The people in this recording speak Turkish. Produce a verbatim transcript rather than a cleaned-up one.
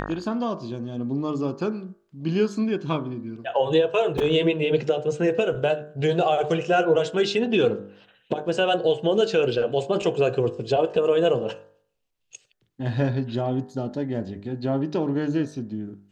Geri sen dağıtacaksın yani. Bunlar zaten biliyorsun diye tahmin ediyorum. Ya onu yaparım. Düğün yemeğini, yemek dağıtmasını yaparım. Ben düğünde alkolikler uğraşma işini diyorum. Bak mesela ben Osman'ı da çağıracağım. Osman çok güzel kıvırtır. Cavit kadar oynar onu. Cavit zaten gelecek ya. Cavit de organize etsin diyor.